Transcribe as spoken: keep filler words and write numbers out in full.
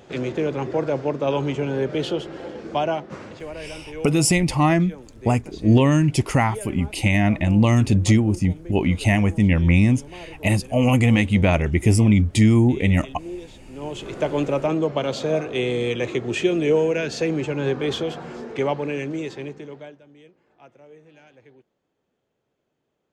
El Ministerio de Transporte aporta dos millones de pesos para llevar adelante. But at the same time, like, learn to craft what you can and learn to do with you what you can within your means, and it's only going to make you better, because when you do and you're está contratando para hacer eh, la ejecución de obra seis millones de pesos que va a poner el M I D E S en este local también a través de la, la ejecución.